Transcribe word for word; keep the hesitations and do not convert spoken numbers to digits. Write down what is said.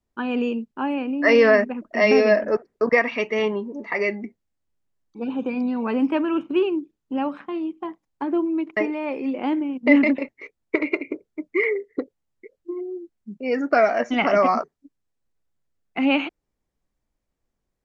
اه يا ليل، اه يا ليل، ايوه بحبها جدا. ايوه، وجرح تاني الحاجات دي. جرح تاني، وبعدين تامر وشيرين لو خايفة أضمك تلاقي الأمان. هي صوتها صوتها لا ت- روعة. هي